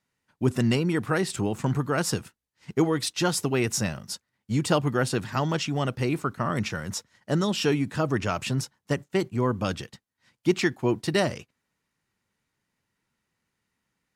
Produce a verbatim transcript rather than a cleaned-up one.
with the Name Your Price tool from Progressive. It works just the way it sounds. You tell Progressive how much you want to pay for car insurance, and they'll show you coverage options that fit your budget. Get your quote today.